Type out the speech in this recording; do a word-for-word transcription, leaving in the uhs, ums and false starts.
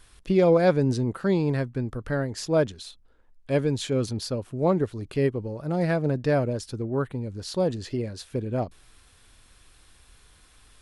P O Evans and Crean have been preparing sledges. Evans shows himself wonderfully capable, and I haven't a doubt as to the working of the sledges he has fitted up.